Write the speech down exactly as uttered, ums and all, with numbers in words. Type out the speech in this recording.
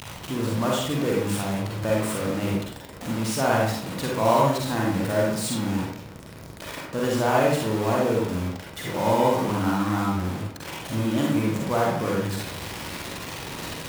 He was much too dignified to beg for a mate, and besides, it took all his time to guard the swimmer. But his eyes were wide open to all that went on around him, and he envied the blackbirds.